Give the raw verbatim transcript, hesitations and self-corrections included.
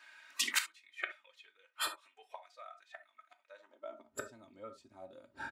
抵触情绪，我觉得很不划算啊，在香港买，但是没办法，在香港没有其他的